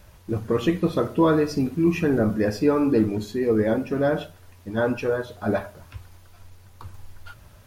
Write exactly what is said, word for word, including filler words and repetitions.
Los proyectos actuales incluyen la ampliación del Museo de Anchorage en Anchorage, Alaska.